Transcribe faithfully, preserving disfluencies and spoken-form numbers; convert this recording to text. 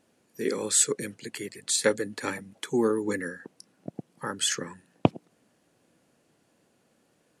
They also implicated seven-time Tour winner Armstrong.